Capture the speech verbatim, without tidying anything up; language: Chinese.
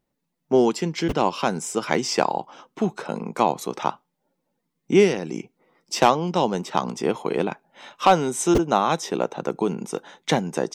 母亲知道汉斯还小，不肯告诉他。夜里，强盗们抢劫回来，汉斯拿起了他的棍子，站在